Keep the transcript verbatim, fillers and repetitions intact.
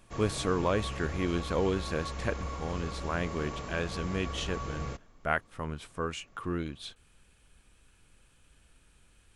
With Sir Leicester, he was always as technical in his language as a midshipman back from his first cruise.